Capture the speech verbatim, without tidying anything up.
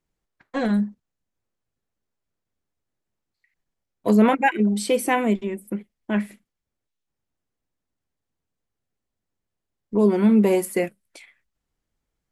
Aa, o zaman ben bir şey sen veriyorsun. Harf. Bolu'nun B'si.